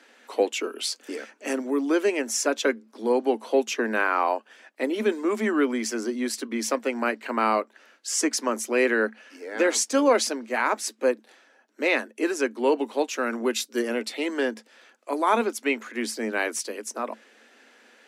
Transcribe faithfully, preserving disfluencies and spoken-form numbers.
cultures. Yeah. And we're living in such a global culture now, and even movie releases, it used to be something might come out six months later. Yeah. There still are some gaps, but man, it is a global culture in which the entertainment, a lot of it's being produced in the United States, not all.